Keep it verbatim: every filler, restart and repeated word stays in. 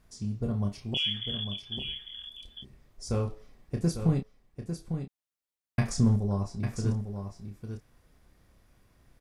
So you better much look. You better much look. So at this so, point, at this point, maximum velocity, maximum for the velocity for the